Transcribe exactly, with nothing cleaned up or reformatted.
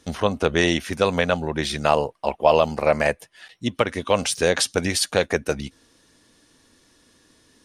confronta bé i fidelment amb l'original, al qual em remet, i perquè conste expedisc aquest edicte.